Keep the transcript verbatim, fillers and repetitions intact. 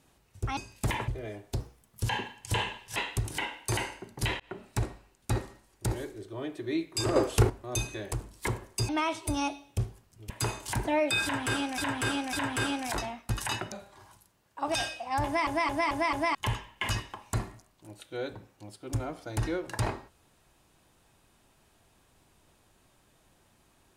Okay. It is going to be gross. Okay. I'm mashing it. Sorry, it's in my hand, it's in my hand, it's in my hand right there. Okay, how's that, that, that, that, that? That's good. That's good enough. Thank you.